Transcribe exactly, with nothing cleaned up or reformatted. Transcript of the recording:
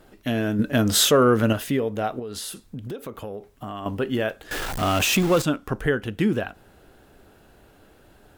and and serve in a field that was difficult, uh, but yet uh, she wasn't prepared to do that.